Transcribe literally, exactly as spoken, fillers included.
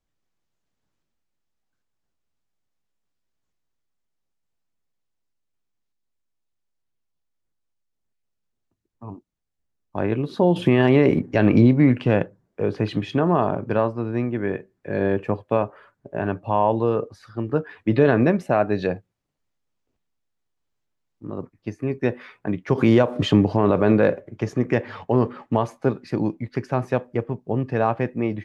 Hayırlısı olsun ya. Yine- Yani iyi bir ülke e, seçmişsin ama biraz da dediğin gibi e, çok da yani pahalı, sıkıntı. Bir dönem mi sadece? Anladım. Kesinlikle hani çok iyi yapmışım bu konuda. Ben de kesinlikle onu master şey, yüksek lisans yap, yapıp onu telafi etmeyi